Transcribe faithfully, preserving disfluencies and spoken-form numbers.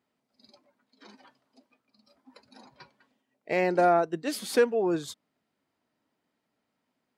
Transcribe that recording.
And uh, the disassemble was